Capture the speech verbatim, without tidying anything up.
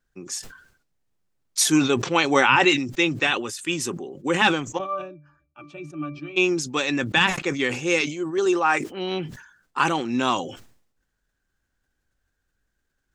things to the point where I didn't think that was feasible. We're having fun. I'm chasing my dreams, but in the back of your head, you're really like, mm, I don't know.